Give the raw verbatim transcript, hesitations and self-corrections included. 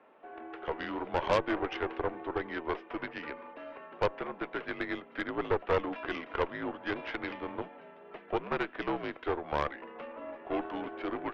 കവിയൂർ മഹാദേവ ക്ഷേത്രം തുടങ്ങിയവ സ്ഥിതി ചെയ്യുന്നു. പത്തനംതിട്ട ജില്ലയിൽ തിരുവല്ല താലൂക്കിൽ കവിയൂർ ജംഗ്ഷനിൽ നിന്നും ഒന്നര കിലോമീറ്റർ മാറി കോട്ടൂർ ചെറുപുഴ